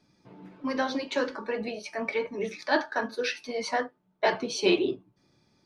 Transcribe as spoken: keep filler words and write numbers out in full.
Мы должны четко предвидеть конкретный результат к концу шестьдесят пятой серии.